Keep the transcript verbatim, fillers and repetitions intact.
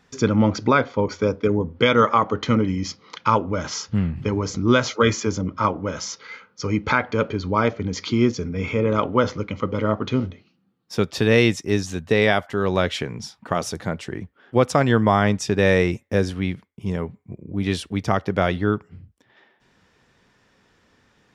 amongst Black folks that there were better opportunities out west. Hmm. There was less racism out west. So he packed up his wife and his kids and they headed out west looking for better opportunity. So today's is the day after elections across the country. What's on your mind today as we, you know, we just, we talked about your